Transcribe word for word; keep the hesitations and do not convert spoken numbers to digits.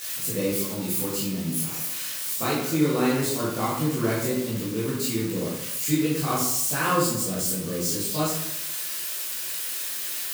today for only fourteen ninety-five. Bite Clear Liners are doctor-directed and delivered to your door. Treatment costs thousands less than braces, plus